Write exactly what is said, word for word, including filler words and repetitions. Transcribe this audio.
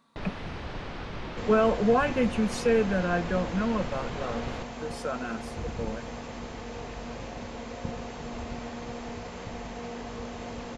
Well, why did you say that I don't know about love? The son asked the boy.